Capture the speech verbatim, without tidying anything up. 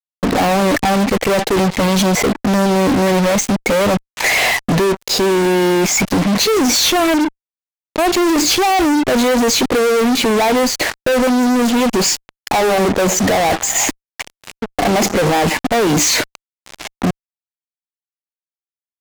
a única criatura inteligência no, no universo inteiro, do que simplesmente existir alien. Pode existir alien, pode existir provavelmente vários organismos vivos ao longo das galáxias. É mais provável, é isso.